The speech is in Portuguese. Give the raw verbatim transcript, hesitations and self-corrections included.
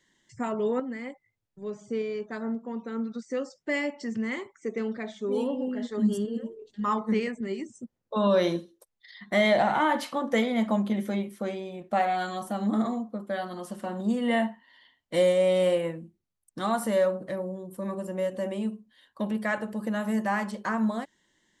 falou, né? Você estava me contando dos seus pets, né? Que você tem um cachorro, um Sim, cachorrinho, sim. um maltês, não é isso? Foi. É, ah, te contei, né, como que ele foi, foi parar na nossa mão, foi parar na nossa família. É, nossa, é, um, é um- foi uma coisa meio, até meio complicada, porque, na verdade, a mãe